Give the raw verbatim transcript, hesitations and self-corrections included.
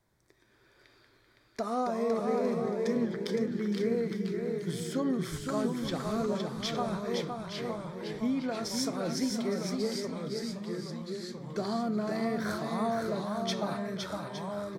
ताए दिल के लिए जुल्फ का जाल अच्छा है, हीला साजी के लिए दानाए खाल अच्छा है।